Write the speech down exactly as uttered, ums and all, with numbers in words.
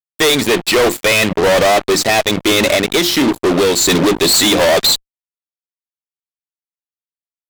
things that Joe Fan brought up as having been an issue for Wilson with the Seahawks.